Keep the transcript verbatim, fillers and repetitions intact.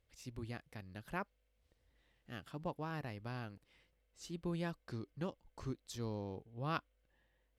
ชิบุยะกันนะครับอ่ะเขาบอกว่าอะไรบ้างชิบุยะกุโนะคุโจวะ